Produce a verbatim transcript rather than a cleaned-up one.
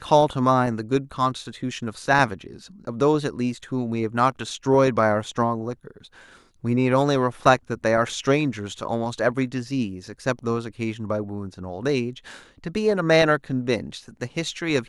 call to mind the good constitution of savages, of those at least whom we have not destroyed by our strong liquors. We need only reflect that they are strangers to almost every disease, except those occasioned by wounds and old age, to be in a manner convinced that the history of